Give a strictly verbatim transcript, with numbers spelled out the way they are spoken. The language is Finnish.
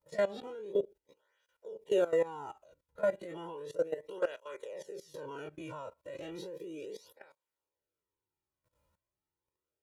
Se on semmoinen kuttio ja kaikkea mahdollista, niin tulee oikeasti semmoinen piha tekemisen fiilis.